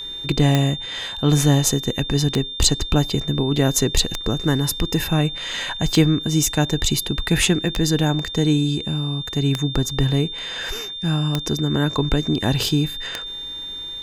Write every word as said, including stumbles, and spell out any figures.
kde lze si ty epizody předplatit nebo udělat si předplatné na Spotify a tím získáte přístup ke všem epizodám, který, který vůbec byly. To znamená kompletní archiv.